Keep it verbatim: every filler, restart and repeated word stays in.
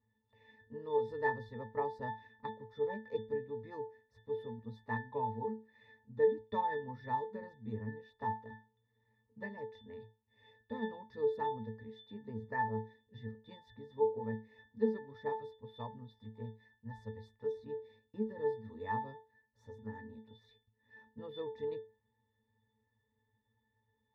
Но задава се въпроса, ако човек е придобил способността говор, дали той е можал да разбира нещата? Далеч не. Той е научил само да крещи, да издава животински звукове, да заглушава способностите на съвестта си и да раздвоява съзнанието си. Но за ученик